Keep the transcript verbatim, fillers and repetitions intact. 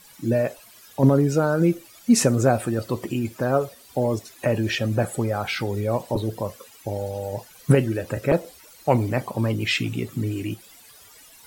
leanalizálni, hiszen az elfogyasztott étel az erősen befolyásolja azokat a vegyületeket, aminek a mennyiségét méri.